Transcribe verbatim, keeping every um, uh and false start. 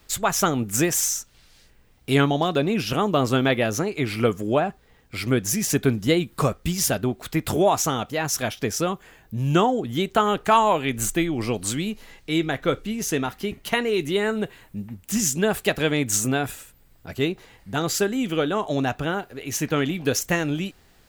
soixante-dix. Et à un moment donné, je rentre dans un magasin et je le vois. Je me dis, c'est une vieille copie, ça doit coûter trois cents dollars racheter ça. Non, il est encore édité aujourd'hui. Et ma copie, c'est marqué canadienne dix-neuf quatre-vingt-dix-neuf. Okay? Dans ce livre-là, on apprend, et c'est un livre de Stanley